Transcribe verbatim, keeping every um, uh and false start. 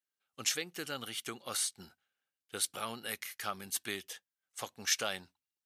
und schwenkte dann Richtung Osten. Das Brauneck kam ins Bild, Fockenstein,